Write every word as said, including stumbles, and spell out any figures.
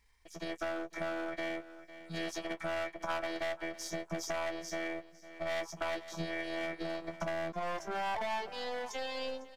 It's devocoder, using a proton-poly-network synthesizer. That's my carrier in the purpose what I'm using.